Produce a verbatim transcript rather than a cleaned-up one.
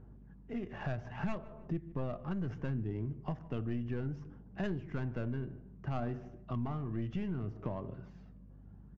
It has helped deeper understanding of the regions and strengthened ties among regional scholars.